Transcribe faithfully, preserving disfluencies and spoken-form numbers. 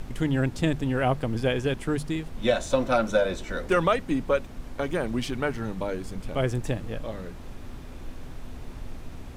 between your intent and your outcome. Is that is that true, Steve? Yes, sometimes that is true. There might be, but again, we should measure him by his intent. By his intent, yeah. All right.